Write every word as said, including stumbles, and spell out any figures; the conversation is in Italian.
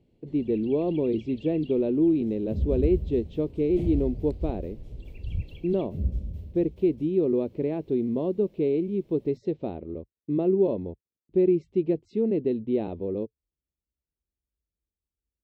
dell'uomo esigendola lui nella sua legge ciò che egli non può fare? No, perché Dio lo ha creato in modo che egli potesse farlo, ma l'uomo, per istigazione del diavolo,